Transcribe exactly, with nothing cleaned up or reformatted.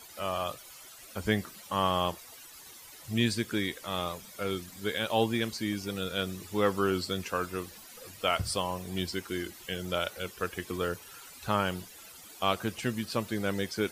uh, I think uh, musically, uh, uh, the, all the M Cs and, and whoever is in charge of that song musically in that particular time uh, contribute something that makes it